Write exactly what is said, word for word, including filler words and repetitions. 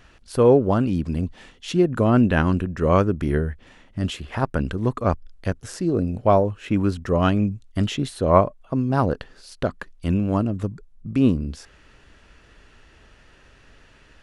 So one evening she had gone down to draw the beer, and she happened to look up at the ceiling while she was drawing, and she saw a mallet stuck in one of the beams.